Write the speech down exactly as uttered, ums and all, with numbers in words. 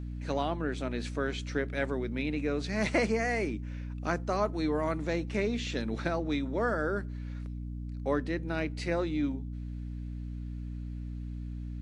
kilometers on his first trip ever with me, and he goes, hey, hey, I thought we were on vacation. Well, we were. Or didn't I tell you